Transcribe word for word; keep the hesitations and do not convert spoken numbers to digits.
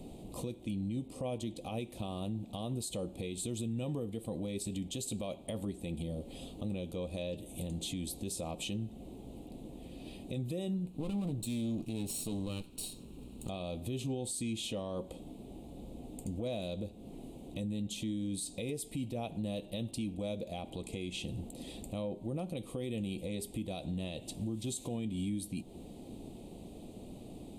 click the new project icon on the start page. There's a number of different ways to do just about everything here. I'm going to go ahead and choose this option. And then what I want to do is select uh, Visual C Sharp Web, and then choose A S P dot net Empty Web Application. Now, we're not going to create any A S P dot net. We're just going to use the